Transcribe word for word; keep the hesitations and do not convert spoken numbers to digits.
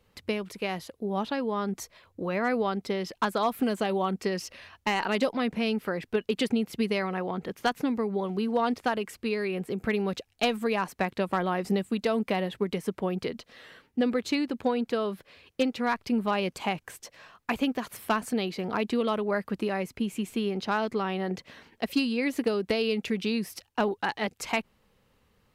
to be able to get what I want, where I want it, as often as I want it, uh, and I don't mind paying for it, but it just needs to be there when I want it. So that's number one. We want that experience in pretty much every aspect of our lives, and if we don't get it, we're disappointed. Number two, the point of interacting via text. I think that's fascinating. I do a lot of work with the I S P C C and Childline, and a few years ago they introduced a, a text